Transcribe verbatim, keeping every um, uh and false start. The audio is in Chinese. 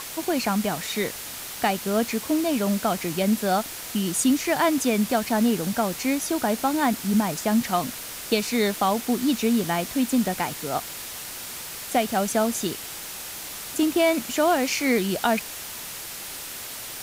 会上表示，改革指控内容告知原则与刑事案件调查内容告知修改方案一脉相承，也是法务部一直以来推进的改革。再一条消息，今天首尔市与二